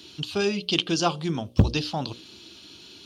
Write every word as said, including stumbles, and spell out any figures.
Une feuille quelques arguments pour défendre